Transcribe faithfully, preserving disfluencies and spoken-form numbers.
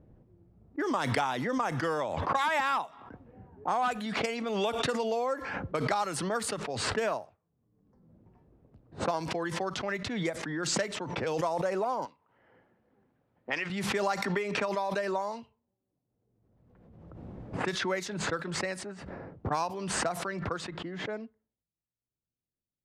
You're my guy. You're my girl. Cry out. Oh, you can't even look to the Lord, but God is merciful still. Psalm forty-four twenty-two, yet for your sakes we're killed all day long. Any of you feel like you're being killed all day long? Situations, circumstances, problems, suffering, persecution.